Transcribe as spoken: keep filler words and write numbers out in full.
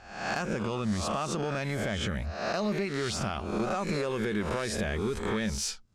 Ethical and responsible manufacturing. Elevate your style without the elevated price tag with Quince.